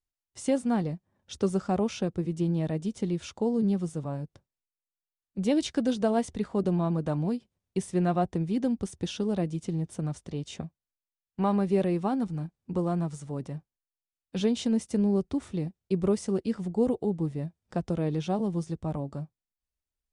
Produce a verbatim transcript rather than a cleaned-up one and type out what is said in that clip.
Все знали, что за хорошее поведение родителей в школу не вызывают. Девочка дождалась прихода мамы домой и с виноватым видом поспешила родительнице навстречу. Мама Вера Ивановна была на взводе. Женщина стянула туфли и бросила их в гору обуви, которая лежала возле порога.